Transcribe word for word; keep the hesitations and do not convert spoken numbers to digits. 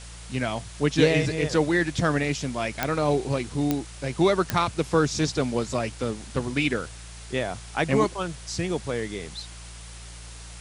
You know, which yeah, is yeah. it's a weird determination. Like I don't know, like who, like whoever copped the first system was like the the leader. Yeah, I grew and up we, on single player games.